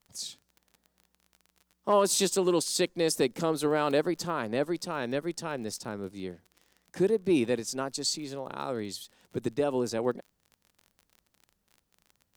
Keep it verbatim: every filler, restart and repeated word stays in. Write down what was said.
It's, oh, it's just a little sickness that comes around every time, every time, every time this time of year. Could it be that it's not just seasonal allergies, but the devil is at work?